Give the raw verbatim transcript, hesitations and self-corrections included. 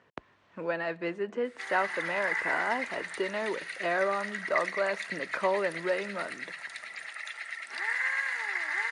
When I visited South America, I had dinner with Aaron, Douglas, Nicole, and Raymond.